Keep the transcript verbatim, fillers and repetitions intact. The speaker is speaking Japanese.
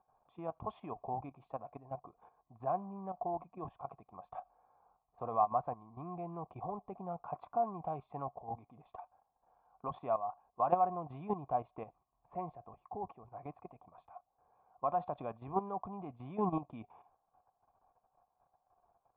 市や都市を攻撃しただけでなく、残忍な攻撃を仕掛けてきました。それはまさに人間の基本的な価値観に対しての攻撃でした。ロシアは我々の自由に対して戦車と飛行機を投げつけてきました。私たちが自分の国で自由に生き、